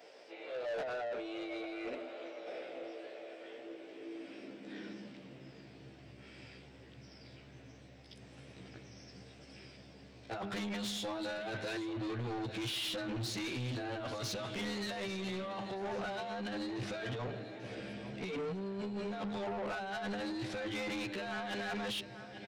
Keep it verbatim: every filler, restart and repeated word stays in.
أقم الصلاة لدلوك الشمس إلى غسق الليل وقرآن الفجر إن قرآن الفجر كان مشهودا